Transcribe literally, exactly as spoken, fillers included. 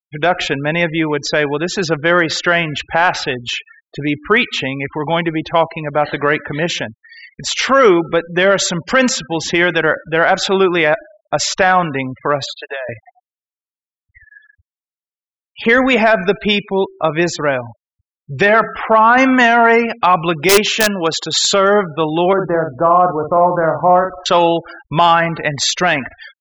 introduction, many of you would say, well, this is a very strange passage to be preaching if we're going to be talking about the Great Commission. It's true, but there are some principles here that are, that are absolutely astounding for us today. Here we have the people of Israel. Their primary obligation was to serve the Lord their God with all their heart, soul, mind, and strength.